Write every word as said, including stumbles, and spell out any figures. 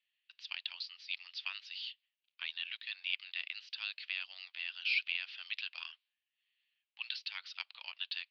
zweitausendsiebenundzwanzig. Eine Lücke neben der Enztalquerung wäre schwer vermittelbar. Bundestagsabgeordnete